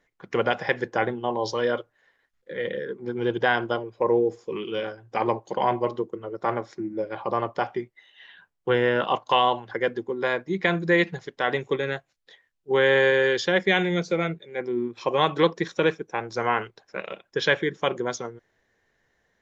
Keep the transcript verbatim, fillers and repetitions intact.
كنت بدأت أحب التعليم من وأنا صغير. آه، من البداية بقى من الحروف وتعلم القرآن، برضو كنا بنتعلم في الحضانة بتاعتي، وأرقام والحاجات دي كلها. دي كان بدايتنا في التعليم كلنا. وشايف يعني مثلا إن الحضانات دلوقتي اختلفت عن زمان، فأنت شايف إيه الفرق مثلا؟